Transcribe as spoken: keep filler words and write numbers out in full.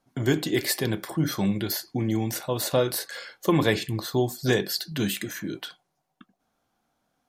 Wird die externe Prüfung des Unionshaushalts vom Rechnungshof selbst durchgeführt.